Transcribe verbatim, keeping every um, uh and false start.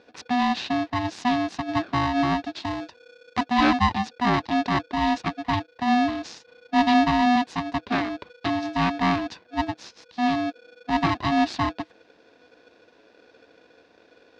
inspiration for the scenes of the whole multitude. The Pope is brought into a place of great fullness, living in the midst of the Pope, and is there burnt with its skin, without any sort of